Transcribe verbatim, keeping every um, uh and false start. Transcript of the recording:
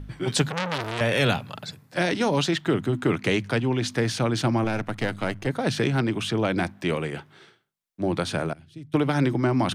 Mutta se jäi elämään sitten. Äh, joo, siis kyllä, kyllä, kyllä. Keikkajulisteissa oli sama lärpäke ja kaikkea. Kai se ihan niin kuin sillain nätti oli ja muuta säällä. Siitä tuli vähän niin kuin meidän